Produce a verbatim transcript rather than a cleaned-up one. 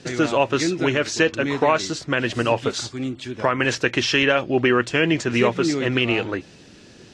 Minister's office, we have set a crisis management office. Prime Minister Kishida will be returning to the office immediately.